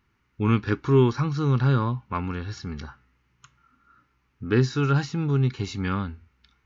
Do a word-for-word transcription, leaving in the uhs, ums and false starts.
오늘 백 퍼센트 상승을 하여 마무리를 했습니다. 매수를 하신 분이 계시면